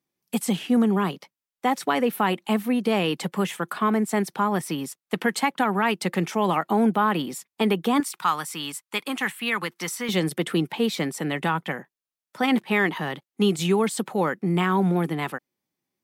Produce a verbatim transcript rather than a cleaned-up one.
It's a human right. That's why they fight every day to push for common-sense policies that protect our right to control our own bodies and against policies that interfere with decisions between patients and their doctor. Planned Parenthood needs your support now more than ever.